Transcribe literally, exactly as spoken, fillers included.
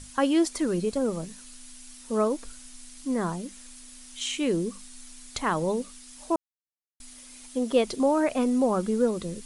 I used to read it over. Rope, knife, shoe, towel, horse, and get more and more bewildered.